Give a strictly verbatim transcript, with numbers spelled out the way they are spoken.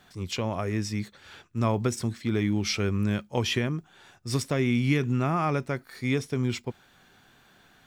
a jest ich na obecną chwilę już osiem. Zostaje jedna, ale tak jestem już po